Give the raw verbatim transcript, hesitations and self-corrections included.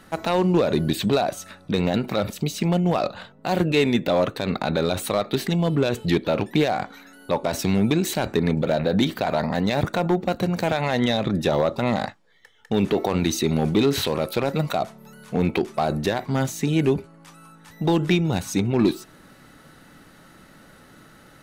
tahun dua ribu sebelas dengan transmisi manual. Harga yang ditawarkan adalah seratus lima belas juta rupiah. Lokasi mobil saat ini berada di Karanganyar, Kabupaten Karanganyar, Jawa Tengah. Untuk kondisi mobil, surat-surat lengkap. Untuk pajak masih hidup. Bodi masih mulus.